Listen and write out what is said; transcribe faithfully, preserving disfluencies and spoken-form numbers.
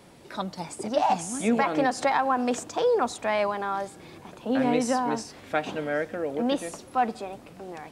contests. Yes, you back won. in Australia, I won Miss Teen Australia when I was a teenager. And Miss, Miss Fashion America, or what Miss did you? Photogenic America.